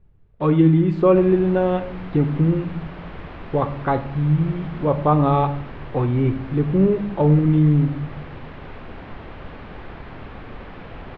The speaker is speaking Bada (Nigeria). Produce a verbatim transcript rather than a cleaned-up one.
Oyeli solelena kekun wakati wafanga oye lekun onguni.